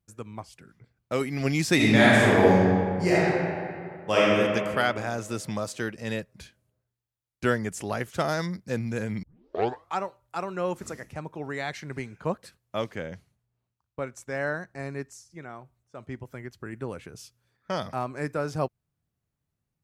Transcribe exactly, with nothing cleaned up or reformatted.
the mustard. Oh, and when you say natural, yeah, like the crab has this mustard in it during its lifetime, and then I don't, I don't know if it's like a chemical reaction to being cooked. Okay, but it's there, and it's, you know, some people think it's pretty delicious. Huh? Um, it does help